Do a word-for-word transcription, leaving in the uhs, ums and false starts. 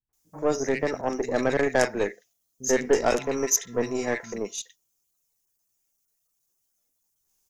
was written on the emerald tablet, said the alchemist when he had finished.